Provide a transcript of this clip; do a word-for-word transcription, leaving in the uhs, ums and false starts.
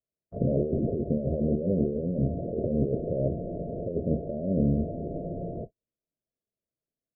You know, he's going to have me interviewing, and I think it's, uh, everything's fine, and